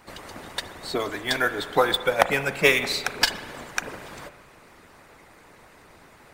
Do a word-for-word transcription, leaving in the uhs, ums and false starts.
So the unit is placed back in the case.